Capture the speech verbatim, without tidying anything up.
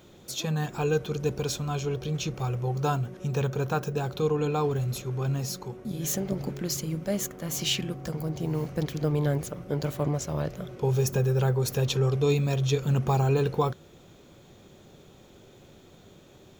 Scene alături de personajul principal, Bogdan, interpretat de actorul Laurențiu Bănescu. Ei sunt un cuplu, se iubesc, dar se și luptă în continuu pentru dominanță, într-o formă sau alta. Povestea de dragoste a celor doi merge în paralel cu